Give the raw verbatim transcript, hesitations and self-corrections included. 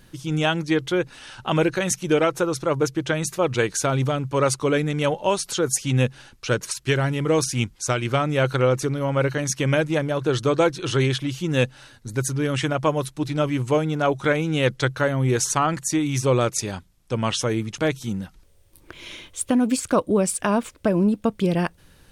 Xinjiang, gdzie czy amerykański doradca do spraw bezpieczeństwa Jake Sullivan po raz kolejny miał ostrzec Chiny przed wspieraniem Rosji. Sullivan, jak relacjonują amerykańskie media, miał też dodać, że jeśli Chiny zdecydują się na pomoc Putinowi w wojnie na Ukrainie, czekają je sankcje i izolacja. Tomasz Sajewicz, Pekin. Stanowisko U S A w pełni popiera